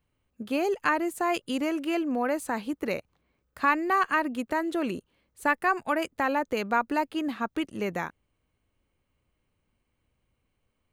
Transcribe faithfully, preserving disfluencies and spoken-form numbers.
ᱜᱮᱞᱟᱨᱮᱥᱟᱭ ᱤᱨᱟᱹᱞ ᱜᱮᱞ ᱢᱚᱲᱮ ᱥᱟᱹᱦᱤᱛ ᱨᱮ ᱠᱷᱟᱱᱱᱟ ᱟᱨ ᱜᱤᱛᱟᱧᱡᱚᱞᱤ ᱥᱟᱠᱟᱢ ᱚᱲᱮᱡ ᱛᱟᱞᱟᱛᱮ ᱵᱟᱯᱞᱟ ᱠᱤᱱ ᱦᱟᱹᱯᱤᱫ ᱞᱮᱫᱟ ᱾